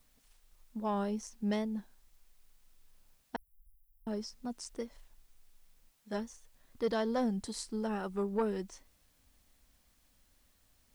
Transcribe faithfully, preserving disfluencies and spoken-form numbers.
Wise men are wise, not stiff. Thus did I learn to slur over words.